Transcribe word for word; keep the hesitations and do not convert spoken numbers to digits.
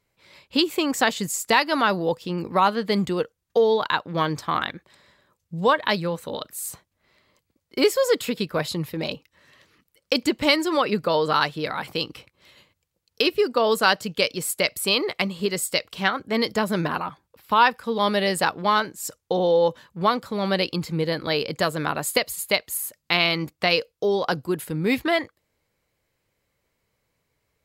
He thinks I should stagger my walking rather than do it all at one time. What are your thoughts? This was a tricky question for me. It depends on what your goals are here, I think. If your goals are to get your steps in and hit a step count, then it doesn't matter. Five kilometres at once or one kilometre intermittently, it doesn't matter. Steps are steps and they all are good for movement.